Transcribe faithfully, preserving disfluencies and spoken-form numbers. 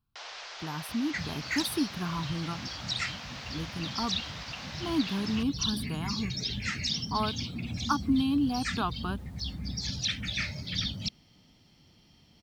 class میں بیٹھ کر سیکھ رہا ہوں گا، لیکن اب میں گھر میں پھنس گیا ہوں اور اپنے لیپ ٹاپ پر